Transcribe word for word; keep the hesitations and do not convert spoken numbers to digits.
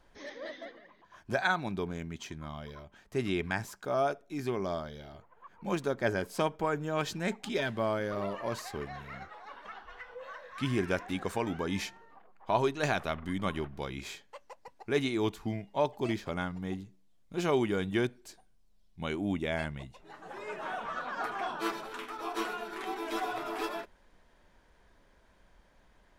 De elmondom én, mit csinálja. Tegyél meszkát, izolálja. Mosd a kezed szappanja, s ne kiabálja, asszonyom. Kihirdették a faluba is, ha hogy lehet ebből nagyobba is. Legyél otthon, akkor is, ha nem megy. És ha ugyan jött, majd úgy elmegy.